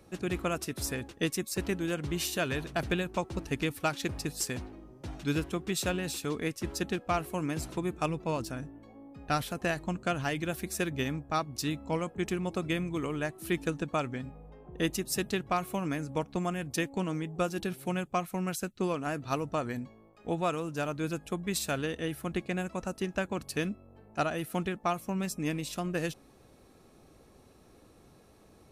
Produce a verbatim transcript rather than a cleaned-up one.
তৈরি করা চিপসেট। এই চিপসেটটি দুই হাজার বিশ সালের অ্যাপেলের পক্ষ থেকে ফ্ল্যাগশিপ চিপসেট। দুই হাজার চব্বিশ সালে এসেও এই চিপসেটের পারফরমেন্স খুবই ভালো পাওয়া যায়। তার সাথে এখনকার হাই গ্রাফিক্সের গেম পাবজি, কল অফ ডিউটির মতো গেমগুলো ল্যাগ ফ্রি খেলতে পারবেন। এই চিপসেটের পারফরমেন্স বর্তমানের যে কোনো মিড বাজেটের ফোনের পারফরমেন্সের তুলনায় ভালো পাবেন। ওভারঅল যারা দুই হাজার চব্বিশ সালে এই ফোনটি কেনার কথা চিন্তা করছেন তারা এই ফোনটির পারফরমেন্স নিয়ে নিঃসন্দেহে